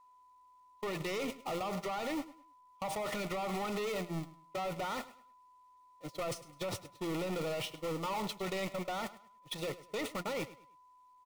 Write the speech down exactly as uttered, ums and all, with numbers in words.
for a day. I love driving. How far can I drive in one day and drive back? And so I suggested to Linda that I should go to the mountains for a day and come back. And she's like, stay for a night.